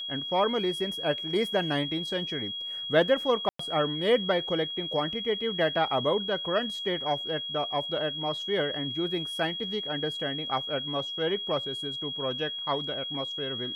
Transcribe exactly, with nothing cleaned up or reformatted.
and formally since at least the nineteenth century. Weather forecasts are made by collecting quantitative data about the current state of, at the, of the atmosphere and using scientific understanding of atmospheric processes to project how the atmosphere will